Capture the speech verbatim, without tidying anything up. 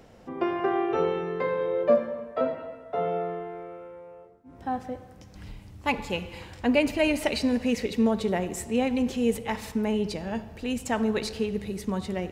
Perfect. Thank you. I'm going to play you a section of the piece which modulates. The opening key is F major. Please tell me which key the piece modulates.